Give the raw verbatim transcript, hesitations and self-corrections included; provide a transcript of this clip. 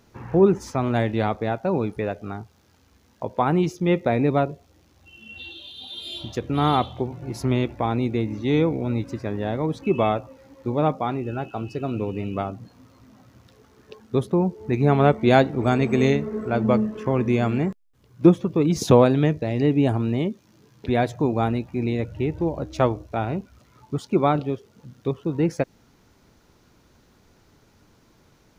Full sunlight जहाँ पे आता है वहीं पे रखना। और पानी इसमें पहले बार जितना आपको इसमें पानी दे दीजिए वो नीचे चल जाएगा। उसके बाद दोबारा पानी देना कम से कम दो दिन बाद। दोस्तों देखिए हमारा प्याज उगाने के लिए लगभग छोड़ दिया हमने। दोस्तों तो इस सॉइल में पहले भी हमने प्याज को उगाने के लिए रखे तो अच्छा उगता है। उसके बाद जो दोस्तों देख सकते